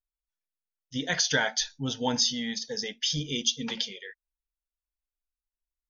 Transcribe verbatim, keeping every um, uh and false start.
The extract was once used as a pH indicator.